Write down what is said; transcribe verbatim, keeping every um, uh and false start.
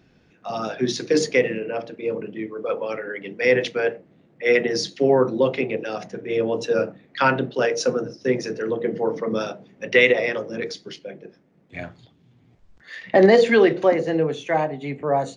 uh, who's sophisticated enough to be able to do remote monitoring and management, and is forward-looking enough to be able to contemplate some of the things that they're looking for from a, a data analytics perspective. Yeah. And this really plays into a strategy for us